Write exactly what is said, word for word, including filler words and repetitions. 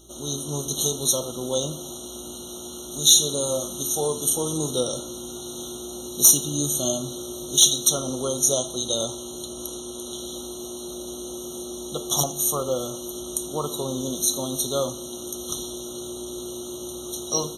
we moved the cables out of the way. We should, uh, before before we move the the C P U fan, we should determine where exactly the the pump for the water cooling unit is going to go. Oh.